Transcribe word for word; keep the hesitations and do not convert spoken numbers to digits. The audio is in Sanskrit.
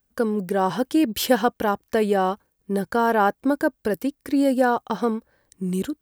अस्माकं ग्राहकेभ्यः प्राप्तया नकारात्मकप्रतिक्रियया अहं निरुद्धः।